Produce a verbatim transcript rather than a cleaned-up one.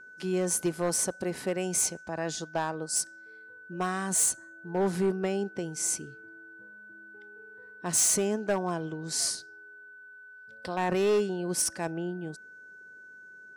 guias de vossa preferência para ajudá-los, mas movimentem-se. Acendam a luz, clareiem os caminhos,